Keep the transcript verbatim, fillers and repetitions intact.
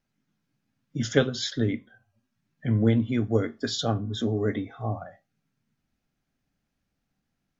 He fell asleep, and when he awoke the sun was already high.